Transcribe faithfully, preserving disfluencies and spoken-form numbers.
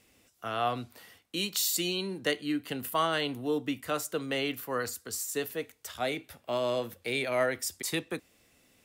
Um, each scene that you can find will be custom made for a specific type of A R experience.